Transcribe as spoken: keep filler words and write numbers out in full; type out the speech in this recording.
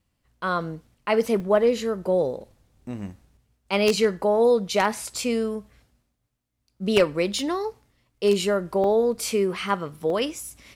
um, I would say, what is your goal? Mm-hmm. And is your goal just to be original? Is your goal to have a voice?